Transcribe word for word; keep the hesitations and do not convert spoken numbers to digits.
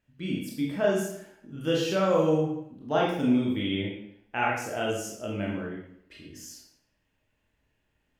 beats, because the show, like the movie, acts as a memory piece.